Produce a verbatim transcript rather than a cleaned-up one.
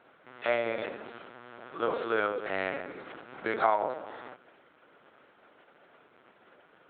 and Lil Flip and Big Hall.